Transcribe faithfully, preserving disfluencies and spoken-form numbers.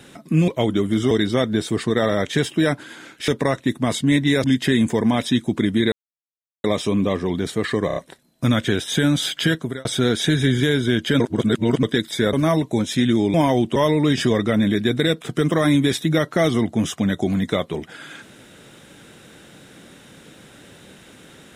nu audiovizualizat desfășurarea acestuia și, practic, mass media lice informații cu privire la sondajul desfășurat. În acest sens, C E C vrea să sesizeze Centrul de Protecție Națională, Consiliul Autorului și organele de drept pentru a investiga cazul, cum spune comunicatul.